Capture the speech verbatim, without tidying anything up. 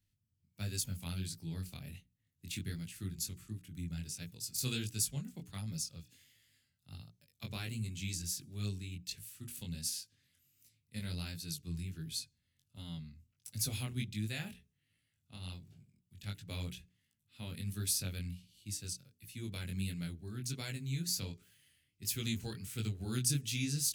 By this my Father is glorified, that you bear much fruit and so prove to be my disciples. So there's this wonderful promise of uh, abiding in Jesus will lead to fruitfulness in our lives as believers. Um, and so how do we do that? Uh, we talked about how in verse seven, he says, if you abide in me and my words abide in you. So it's really important for the words of Jesus